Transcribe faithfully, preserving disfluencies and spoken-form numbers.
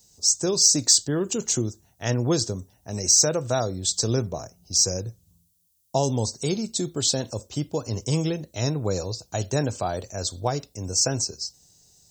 still seek spiritual truth and wisdom and a set of values to live by, he said. Almost eighty-two percent of people in England and Wales identified as white in the census.